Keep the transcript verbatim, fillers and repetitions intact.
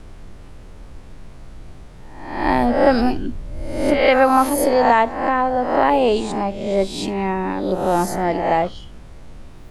Teve uma facilidade por causa da tua ex, né? Que já tinha dupla nacionalidade.